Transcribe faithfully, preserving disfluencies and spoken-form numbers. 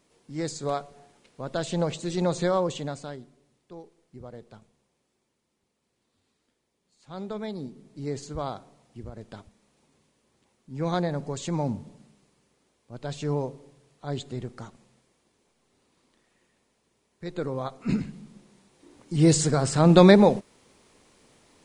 イエスは私の羊の世話をしなさいと言われた。三度目にイエスは言われた。ヨハネの子シモン、私を愛しているか。ペトロはイエスが三度目も